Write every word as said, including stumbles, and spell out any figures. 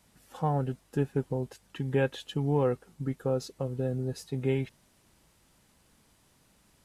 found it difficult to get to work because of the investigation.